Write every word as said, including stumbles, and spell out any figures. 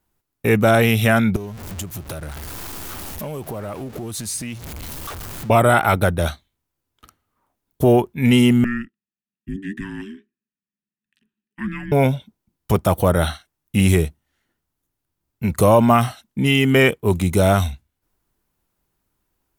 ebe ahịhịa ndụ jupụtara. O nwekwara ukwu osisi gbara agada kwụ n'ime ogige ahụ. Anyanwụ pụtakwara ihe nke ọma n'ime ogige ahụ.